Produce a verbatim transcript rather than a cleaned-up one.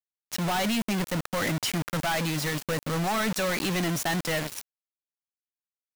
So why do you think it's important to provide users with rewards or even incentives